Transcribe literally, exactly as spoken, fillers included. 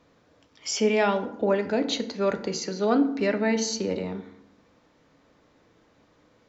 сериал ольга четвертый сезон первая серия